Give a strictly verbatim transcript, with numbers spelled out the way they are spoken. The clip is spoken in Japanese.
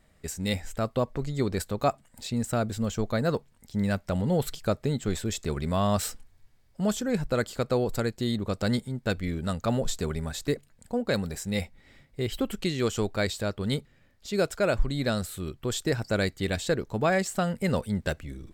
ですね、スタートアップ企業ですとか新サービスの紹介など気になったものを好き勝手にチョイスしております。面白い働き方をされている方にインタビューなんかもしておりまして、今回もですね、えー、一つ記事を紹介した後にしがつからフリーランスとして働いていらっしゃる小林さんへのインタビュー